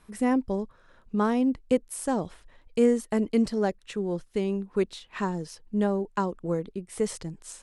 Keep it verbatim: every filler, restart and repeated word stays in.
Example, mind itself is an intellectual thing which has no outward existence.